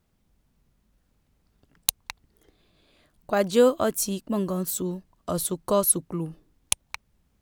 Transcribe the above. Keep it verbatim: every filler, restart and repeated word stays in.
Kwa jo ɔ́tí kpɔŋgɔ́ sú ɔsúkɔ́ súklu.